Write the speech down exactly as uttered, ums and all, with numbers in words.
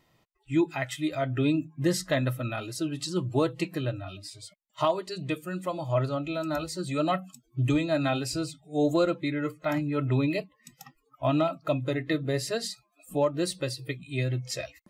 you actually are doing this kind of analysis, which is a vertical analysis. How it is different from a horizontal analysis? You're not doing analysis over a period of time. You're doing it on a comparative basis for this specific year itself.